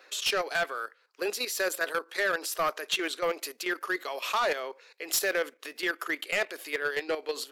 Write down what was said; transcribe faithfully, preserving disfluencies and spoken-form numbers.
show ever, Lindsay says that her parents thought that she was going to Deer Creek, Ohio, instead of the Deer Creek Amphitheater in Noblesville.